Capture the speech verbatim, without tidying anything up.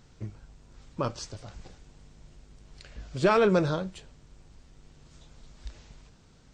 ما بتستفاد. رجعنا المنهج.